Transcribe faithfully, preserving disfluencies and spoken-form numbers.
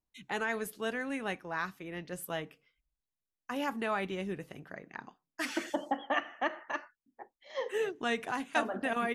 And I was literally like laughing and just like, I have no idea who to thank right now. Like I have no idea